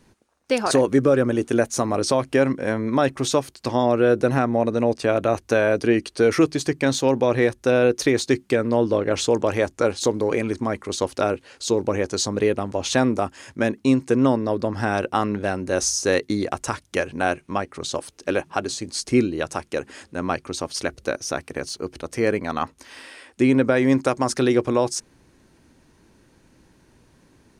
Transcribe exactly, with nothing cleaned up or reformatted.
Det har Så det. Vi börjar med lite lättsammare saker. Microsoft har den här månaden åtgärdat drygt sjuttio stycken sårbarheter, tre stycken nolldagars sårbarheter som då enligt Microsoft är sårbarheter som redan var kända. Men inte någon av de här användes i attacker när Microsoft, eller hade synts till i attacker när Microsoft släppte säkerhetsuppdateringarna. Det innebär ju inte att man ska ligga på lat